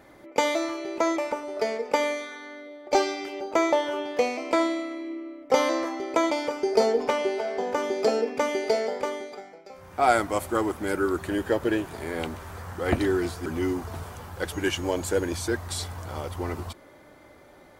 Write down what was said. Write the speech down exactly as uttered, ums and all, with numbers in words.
Hi, I'm Buff Grubb with Mad River Canoe Company, and right here is the new Expedition one seventy-six. Uh, it's one of the